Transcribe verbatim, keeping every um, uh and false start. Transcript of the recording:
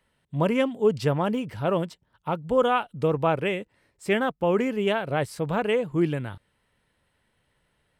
ᱢᱚᱨᱤᱭᱚᱢᱼᱩᱡᱽᱼᱡᱟᱢᱟᱱᱤ ᱜᱷᱟᱨᱚᱸᱡᱽ ᱟᱠᱵᱚᱨᱟᱜ ᱫᱚᱨᱵᱟᱨ ᱨᱮ ᱥᱮᱬᱟ ᱯᱟᱣᱲᱤ ᱨᱮᱭᱟᱜ ᱨᱟᱡᱽᱥᱚᱵᱷᱟ ᱨᱮ ᱦᱩᱭ ᱞᱮᱱᱟ ᱾